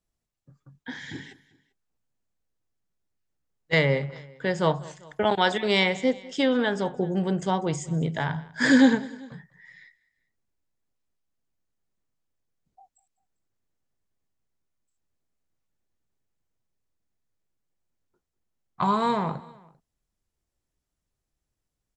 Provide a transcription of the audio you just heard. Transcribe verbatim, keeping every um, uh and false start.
네. 그래서 그런 와중에 새 키우면서 고군분투하고 있습니다. 아,